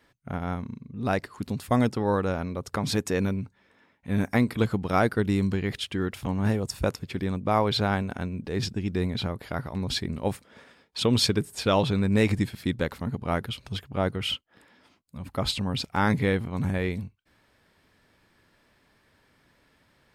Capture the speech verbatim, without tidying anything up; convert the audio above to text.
um, lijken goed ontvangen te worden. En dat kan zitten in een, in een enkele gebruiker die een bericht stuurt van hey, wat vet wat jullie aan het bouwen zijn. En deze drie dingen zou ik graag anders zien. Of soms zit het zelfs in de negatieve feedback van gebruikers. Want als gebruikers of customers aangeven van hey,